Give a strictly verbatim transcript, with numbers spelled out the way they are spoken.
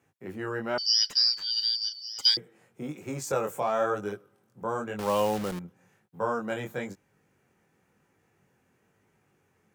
If you remember, he, he set a fire that burned in Rome and burned many things.